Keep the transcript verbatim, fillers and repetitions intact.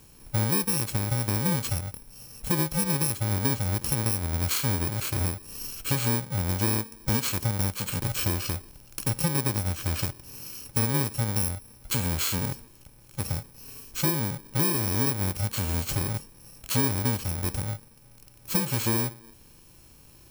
你没办法从他的立场，或者他没办法从你立场去看待你们的事的时候，其实你们就彼此看到自己的缺陷，我看到对方的缺陷，而没有看到自己的事。OK， 所以没有人认为他自己是错的，只有立场不同。所以其实